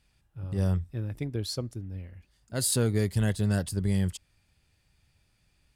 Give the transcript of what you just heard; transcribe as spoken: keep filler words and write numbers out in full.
Um, yeah. And I think there's something there. That's so good, connecting that to the beginning of